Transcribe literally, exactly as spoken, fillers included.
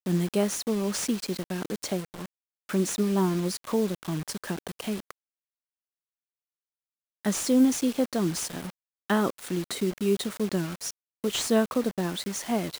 When the guests were all seated about the table, Prince Milan was called upon to cut the cake. As soon as he had done so, out flew two beautiful doves, which circled about his head